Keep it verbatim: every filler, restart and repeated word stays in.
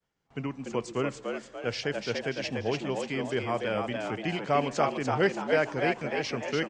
Minuten vor zwölf der Chef der städtischen Heuchelhof GmbH, der Winfried Diel, kam und sagte, in Höchberg regnet es schon fürchterlich.